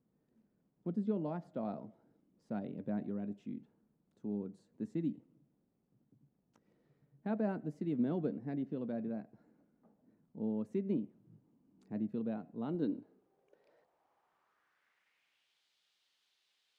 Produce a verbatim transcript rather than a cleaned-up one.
What does your lifestyle say about your attitude towards the city? How about the city of Melbourne? How do you feel about that? Or Sydney? How do you feel about London?